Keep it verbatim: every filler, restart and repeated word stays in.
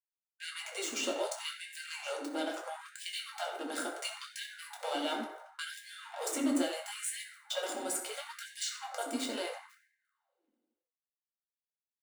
הקדישו שעות וימים ולילות, ואנחנו מכירים אותם ומכבדים אותם בפועלם. אנחנו עושים את זה על ידי זה, שאנחנו מזכירים אותם בשם הפרטי שלהם.